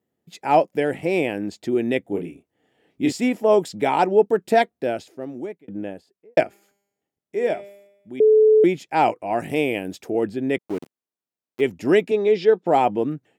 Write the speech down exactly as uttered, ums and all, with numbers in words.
out their hands to iniquity. You see, folks, God will protect us from wickedness if, if we reach out our hands towards iniquity. If drinking is your problem,